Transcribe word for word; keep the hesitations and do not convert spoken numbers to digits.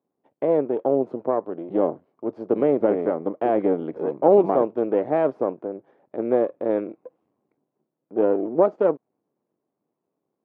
and they own some property. Ja, which is the main thing. Verkligen, de äger liksom. They own mark. something, they have something, and that, and the, what's the